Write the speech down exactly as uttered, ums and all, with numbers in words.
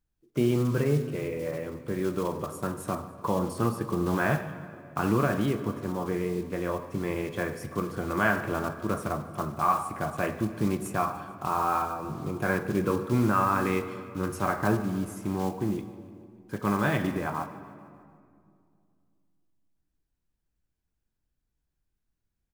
settembre, che è un periodo abbastanza consono secondo me, allora lì potremo avere delle ottime, cioè sicur- secondo me anche la natura sarà fantastica, sai, tutto inizia a entrare nel periodo autunnale, non sarà caldissimo, quindi secondo me è l'ideale.